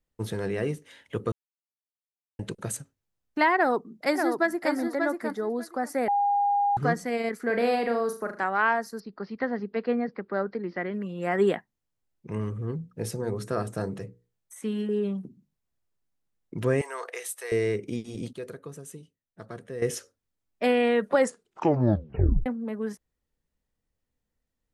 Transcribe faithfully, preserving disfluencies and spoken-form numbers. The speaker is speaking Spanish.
funcionalidades, lo puedes en tu casa. Claro, eso es Claro, eso es básicamente lo que yo básicamente busco hacer. Busco Ujú. hacer floreros, portavasos y cositas así pequeñas que pueda utilizar en mi día a día. Ujú, eso me gusta bastante. Sí. Bueno, este, ¿y, y qué otra cosa sí? Aparte de eso. Eh, pues Como me gusta